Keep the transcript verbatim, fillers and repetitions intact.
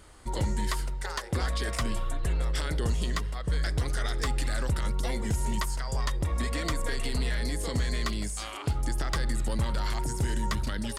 Gun beef, black Jet Li, hand on him. I don't karate kid, I rock and turn Will Smith. The game is begging me, I need some enemies. They started this, but now the heart is very weak. My new